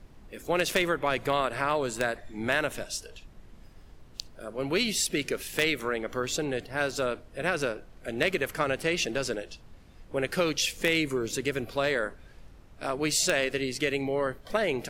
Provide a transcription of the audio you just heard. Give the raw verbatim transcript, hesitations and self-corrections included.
If one is favored by God, how is that manifested? Uh, when we speak of favoring a person, it has a it has a, a negative connotation, doesn't it? When a coach favors a given player, uh, we say that he's getting more playing